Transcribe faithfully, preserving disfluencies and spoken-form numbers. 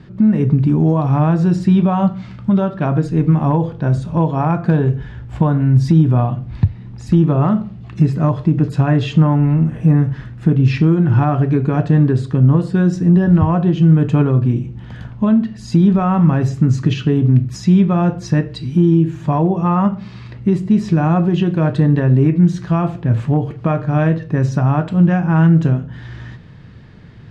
eben die Oase Siva, und dort gab es eben auch das Orakel von Siva. Siva ist auch die Bezeichnung für die schönhaarige Göttin des Genusses in der nordischen Mythologie. Und Siva, meistens geschrieben Ziva, Z I V A, ist die slawische Göttin der Lebenskraft, der Fruchtbarkeit, der Saat und der Ernte.